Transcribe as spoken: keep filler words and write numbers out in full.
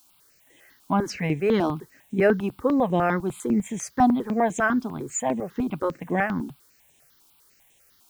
Once revealed, Yogi Pulavar was seen suspended horizontally several feet above the ground.